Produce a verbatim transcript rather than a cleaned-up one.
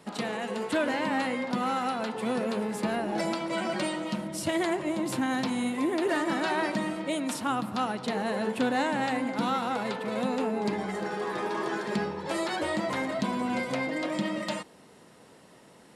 Gel görək ay gözəl, sevir səni ürək, insafa gəl görək ay gözəl.